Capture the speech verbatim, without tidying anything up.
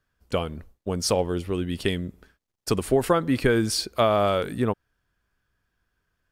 done when solvers really became to the forefront, because uh, you know,